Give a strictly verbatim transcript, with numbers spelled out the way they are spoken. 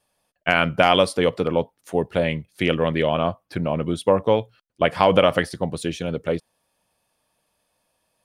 And Dallas, they opted a lot for playing Fielder on Diana to Nanu Boost Sparkle. Like how that affects the composition and the play.